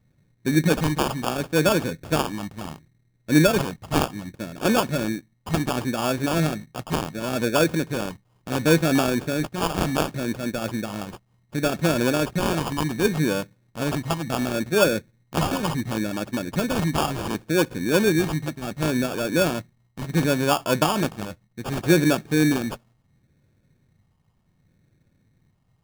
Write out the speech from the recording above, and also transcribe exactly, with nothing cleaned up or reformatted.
Did you say ten thousand dollars? So that is a start my plan. I mean, that is a start my plan. I'm not paying ten thousand dollars, and I have a plan that I have open a plan. And I both have my insurance card, I'm not paying ten thousand dollars to that plan. And when I was paying as an individual, I was covered by my employer. I still wasn't paying that much money. ten thousand dollars is a fortune. The only reason people are paying that right now is because of the Obamacare, which has driven up premiums